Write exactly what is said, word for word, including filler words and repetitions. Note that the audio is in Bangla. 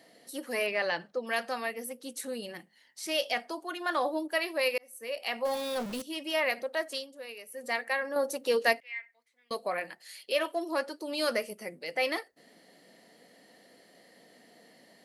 কি হয়ে গেলাম? তোমরা তো আমার কাছে কিছুই না। সে এত পরিমাণ অহংকারী হয়ে গেছে এবং বিহেভিয়ার এতটা চেঞ্জ হয়ে গেছে যার কারণে হচ্ছে কেউ তাকে আর পছন্দ করে না। এরকম হয়তো তুমিও দেখে থাকবে, তাই না?